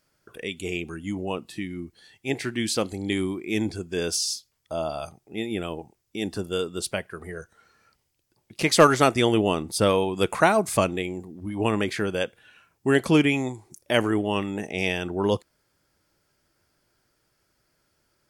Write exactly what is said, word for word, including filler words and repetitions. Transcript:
a game or you want to introduce something new into this, uh, you know, into the, the spectrum here, Kickstarter's not the only one. So the crowdfunding, we want to make sure that we're including everyone and we're looking